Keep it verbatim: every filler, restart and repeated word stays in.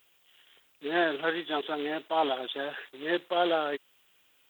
네, 허리 장상 내 빨아서 내 빨아